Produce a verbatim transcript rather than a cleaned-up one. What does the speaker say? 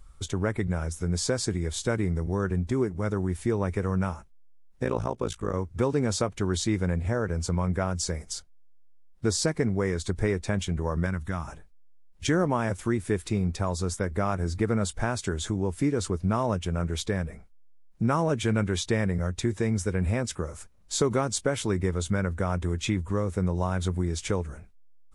to recognize the necessity of studying the Word and do it whether we feel like it or not. It'll help us grow, building us up to receive an inheritance among God's saints. The second way is to pay attention to our men of God. Jeremiah three fifteen tells us that God has given us pastors who will feed us with knowledge and understanding. Knowledge and understanding are two things that enhance growth, so God specially gave us men of God to achieve growth in the lives of we as children.